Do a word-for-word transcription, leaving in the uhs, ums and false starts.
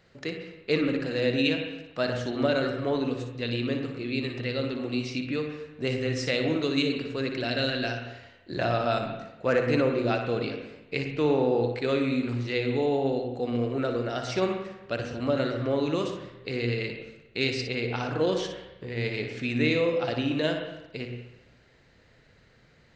en mercadería para sumar a los módulos de alimentos que viene entregando el municipio desde el segundo día en que fue declarada la, la cuarentena obligatoria. Esto que hoy nos llegó como una donación para sumar a los módulos eh, es eh, arroz, eh, fideo, harina, eh,